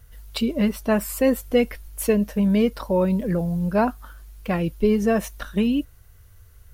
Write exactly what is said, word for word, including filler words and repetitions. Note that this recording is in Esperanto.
Ĝi estas sesdek centimetrojn longa kaj pezas tri